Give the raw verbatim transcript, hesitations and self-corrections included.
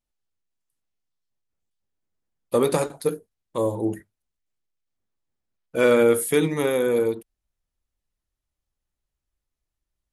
طب انت حتى. اه قول. آه فيلم آه